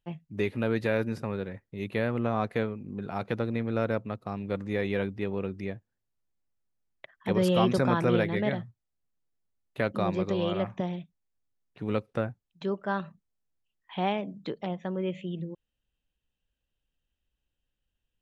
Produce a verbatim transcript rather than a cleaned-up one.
देखना भी जायज़ नहीं समझ रहे, ये क्या है, मतलब आंखें मिल- आंखें तक नहीं मिला रहे, अपना काम कर दिया, ये रख दिया वो रख दिया। क्या हाँ, तो बस यही काम तो से काम मतलब ही है रह ना गया क्या? मेरा। क्या काम है मुझे तो यही तुम्हारा? लगता है। क्यों लगता है? जो काम है, जो ऐसा मुझे फील हुआ।